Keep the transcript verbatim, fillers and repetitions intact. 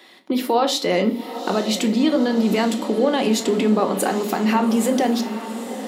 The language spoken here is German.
nicht vorstellen. Aber die Studierenden, die während Corona ihr Studium bei uns angefangen haben, die sind da nicht